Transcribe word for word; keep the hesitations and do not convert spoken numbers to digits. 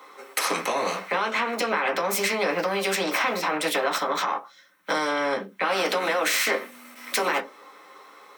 很棒啊。然后他们就买了东西，甚至有些东西就是一看就他们就觉得很好，嗯，然后也都没有试，就买。